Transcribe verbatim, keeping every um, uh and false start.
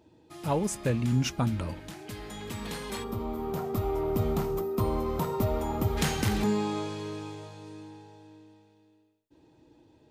aus Berlin-Spandau.